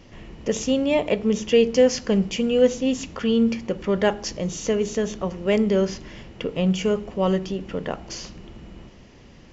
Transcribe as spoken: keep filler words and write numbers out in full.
The senior administrators continuously screened the products and services of vendors to ensure quality products.